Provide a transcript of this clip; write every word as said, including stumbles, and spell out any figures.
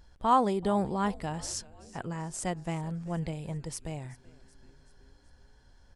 "Polly don't like us," at last said Van one day in despair.